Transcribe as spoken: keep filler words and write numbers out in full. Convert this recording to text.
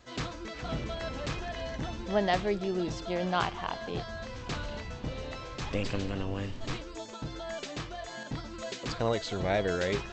Whenever you lose, you're not happy. Think I'm gonna win. It's kind of like Survivor, right?